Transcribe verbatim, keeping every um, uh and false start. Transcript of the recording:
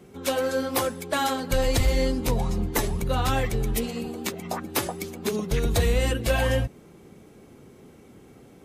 கல்மொட்டாக ஏங்கும் காடு நீ புது வேர்கள்